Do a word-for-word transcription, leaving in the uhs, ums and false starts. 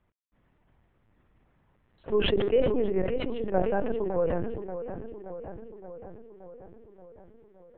Слушать песни две тысячи двадцатого года.